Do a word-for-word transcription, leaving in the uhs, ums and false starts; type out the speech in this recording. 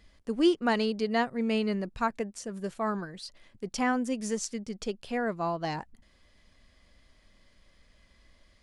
The wheat money did not remain in the pockets of the farmers. The towns existed to take care of all that.